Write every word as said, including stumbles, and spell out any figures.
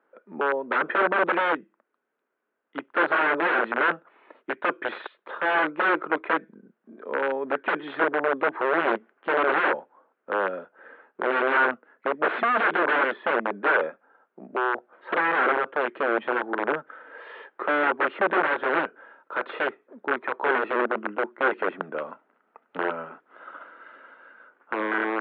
뭐 남편분들이 입덧 상황은 아니지만 입덧 비슷하게 그렇게 어, 느껴지시는 부분도 분명히 있기는 해요. 예. 왜냐면 뭐 심리적일 수 있는데 뭐 사랑을 알아봤다 이렇게 오시는 부분은 그 뭐 힘든 과정을 같이 그 겪어내시는 분들도 꽤 계십니다. 예. 어,